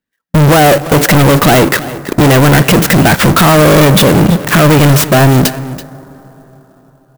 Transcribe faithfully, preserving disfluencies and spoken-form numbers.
what it's going to look like, you know, when our kids come back from college, and how are we going to spend